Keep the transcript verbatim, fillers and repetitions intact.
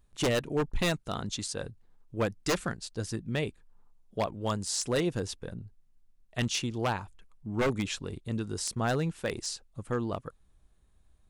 Jed or Panthon, she said. What difference does it make what one's slave has been? And she laughed roguishly into the smiling face of her lover.